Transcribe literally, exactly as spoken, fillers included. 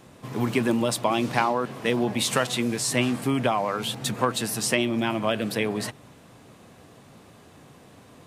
It would give them less buying power. They will be stretching the same food dollars to purchase the same amount of items they always have.